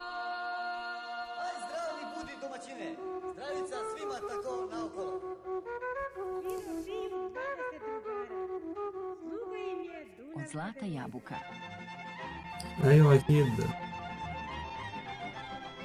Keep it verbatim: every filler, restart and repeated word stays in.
Aj zdravi budi domaćine, zdravica svima tako naokolo. Živo, živo, dvadeset drugara, sluga im je Dunav. Od Zlata jabuka. Ajmo, kid.